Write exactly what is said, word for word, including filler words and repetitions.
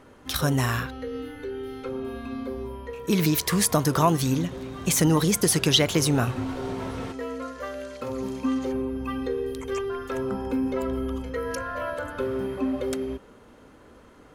renards. Ils vivent tous dans de grandes villes et se nourrissent de ce que jettent les humains.